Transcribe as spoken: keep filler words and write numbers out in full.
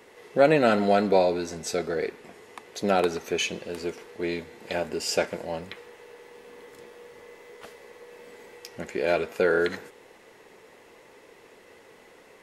Running on one bulb isn't so great. It's not as efficient as if we add this second one. If you add a third,